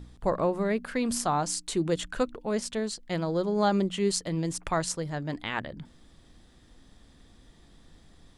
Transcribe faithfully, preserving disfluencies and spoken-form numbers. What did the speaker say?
Pour over a cream sauce to which cooked oysters and a little lemon juice and minced parsley have been added.